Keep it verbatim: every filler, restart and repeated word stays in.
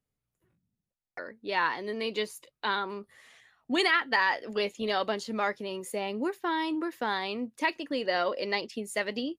Yeah, and then they just um went at that with, you know, a bunch of marketing saying, we're fine, we're fine. Technically, though, in nineteen seventy,